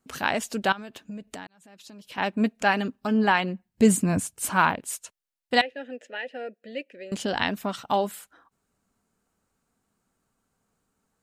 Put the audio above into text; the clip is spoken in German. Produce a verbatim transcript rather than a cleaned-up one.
Preis du damit mit deiner Selbstständigkeit, mit deinem Online-Business zahlst. Vielleicht noch ein zweiter Blickwinkel einfach auf